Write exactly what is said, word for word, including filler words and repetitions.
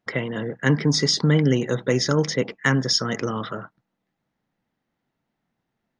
volcano and consists mainly of basaltic andesite lava.